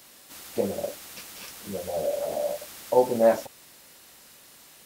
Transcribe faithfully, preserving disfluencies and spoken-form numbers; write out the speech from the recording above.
gonna, I'm gonna uh, open that